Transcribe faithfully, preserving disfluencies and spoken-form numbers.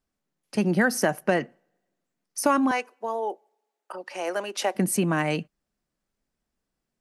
taking care of stuff. But so I'm like, well, okay, let me check and see my